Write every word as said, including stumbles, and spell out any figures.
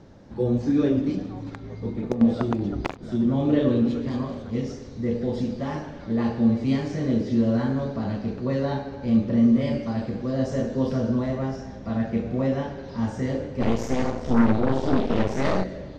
Confío en ti, porque como su, su nombre lo indica, ¿no? Es depositar la confianza en el ciudadano para que pueda emprender, para que pueda hacer cosas nuevas, para que pueda hacer crecer su negocio y crecer